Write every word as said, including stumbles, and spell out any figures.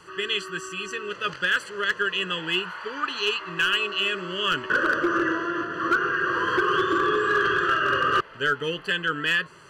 Finished the season with the best record in the league, forty-eight nine and one. Their goaltender, Matt